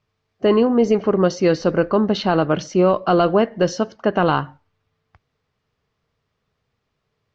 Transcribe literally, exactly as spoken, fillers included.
Teniu més informació sobre com baixar la versió a la web de Softcatalà.